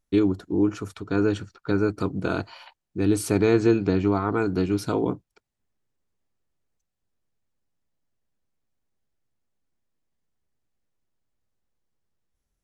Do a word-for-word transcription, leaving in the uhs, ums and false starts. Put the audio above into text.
ايه وتقول شفتوا كذا شفتوا كذا، طب ده ده لسه نازل، ده جو عمل، ده جو سوى.